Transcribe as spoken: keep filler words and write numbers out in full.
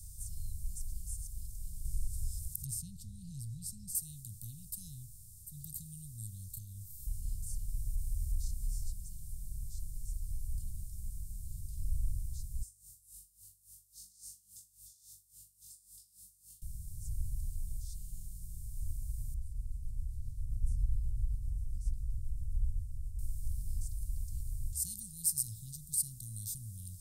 The sanctuary has recently saved a baby cow from becoming a rodeo cow. Saving Grace is a one hundred percent donation run